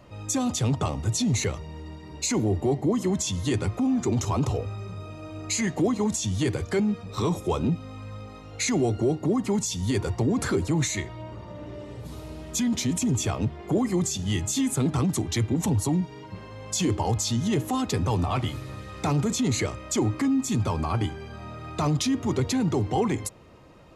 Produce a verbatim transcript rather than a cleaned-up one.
加强党的建设，是我国国有企业的光荣传统，是国有企业的根和魂，是我国国有企业的独特优势。坚持建强国有企业基层党组织不放松，确保企业发展到哪里，党的建设就跟进到哪里，党支部的战斗堡垒